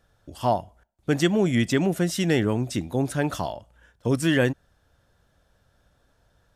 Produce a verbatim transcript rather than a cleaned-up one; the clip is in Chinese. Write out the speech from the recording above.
五号，本节目与节目分析内容仅供参考，投资人